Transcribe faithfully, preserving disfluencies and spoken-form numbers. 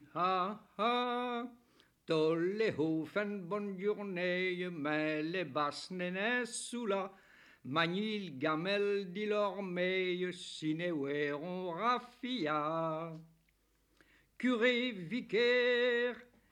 Ha ha, Tollehofen, bonne journée, mais les basses nénès sous la Manil gamel di l'ormeil, sineweron raffia. Curé, vicaire,